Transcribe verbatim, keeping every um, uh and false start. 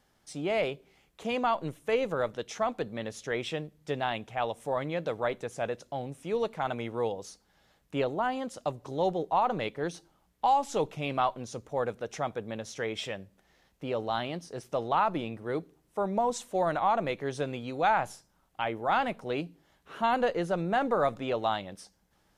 C A came out in favor of the Trump administration denying California the right to set its own fuel economy rules. The Alliance of Global Automakers also came out in support of the Trump administration. The alliance is the lobbying group for most foreign automakers in the U S. Ironically, Honda is a member of the alliance.